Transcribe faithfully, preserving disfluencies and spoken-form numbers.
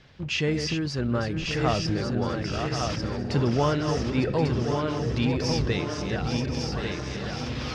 Chasers and my cosmic wanderers to the one, the only one, deep space.